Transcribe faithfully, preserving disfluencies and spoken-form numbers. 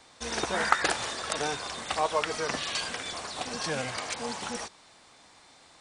Hadi. Al bakalım.